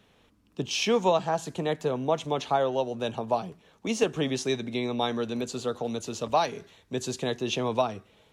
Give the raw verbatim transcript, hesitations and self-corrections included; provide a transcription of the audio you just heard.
The tshuva has to connect to a much, much higher level than Havai. We said previously at the beginning of the Maimer, the mitzvahs are called mitzvahs Havai. Mitzvahs connected to Shem Havai.